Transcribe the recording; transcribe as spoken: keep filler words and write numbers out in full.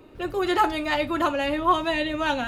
แล้วกูจะทำยังไงกูทำอะไรให้พ่อแม่ได้บ้างอะ